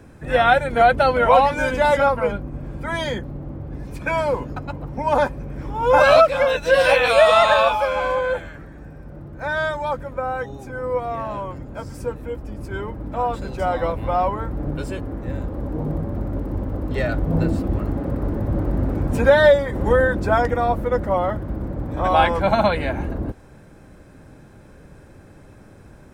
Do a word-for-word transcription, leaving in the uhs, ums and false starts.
Yeah, I didn't know. I thought we were Welcome all to the Jag Open. Three, two, one. Welcome to the Jag Open. And welcome back to um, episode fifty-two of the Jag Off Hour. Is it? Yeah. Yeah, that's the one. Today we're jagging off in a car. Um, My car, oh yeah.